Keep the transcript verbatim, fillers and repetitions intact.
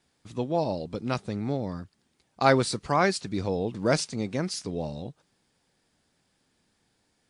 of the wall, but nothing more. I was surprised to behold, resting against the wall